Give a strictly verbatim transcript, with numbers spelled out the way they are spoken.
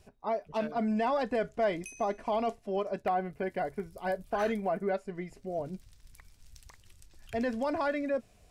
I, I'm, I'm now at their base, but I can't afford a diamond pickaxe because I'm fighting one who has to respawn. And there's one hiding in a